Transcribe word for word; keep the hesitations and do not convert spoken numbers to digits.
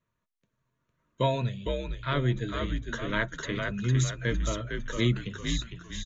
Bonnie avidly collected newspaper clippings.